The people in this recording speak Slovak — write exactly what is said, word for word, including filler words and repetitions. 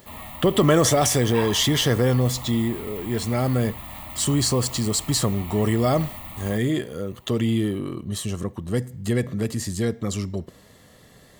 Toto meno sa zase, že širšej verejnosti je známe v súvislosti so spisom Gorila, hej, ktorý myslím, že v roku dvetisícdevätnásť už bol